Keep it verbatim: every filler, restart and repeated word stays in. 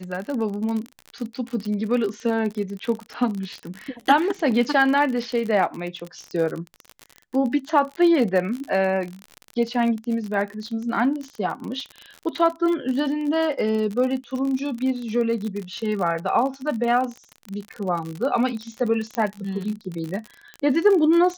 zaten. Babamın tuttu pudingi böyle ısırarak yedi. Çok utanmıştım. Ben mesela geçenlerde şey de yapmayı çok istiyorum. Bu bir tatlı yedim. Ee, geçen gittiğimiz bir arkadaşımızın annesi yapmış. Bu tatlının üzerinde e, böyle turuncu bir jöle gibi bir şey vardı. Altı da beyaz bir kıvamdı ama ikisi de böyle sert bir Hmm. puding gibiydi. Ya dedim bunu nasıl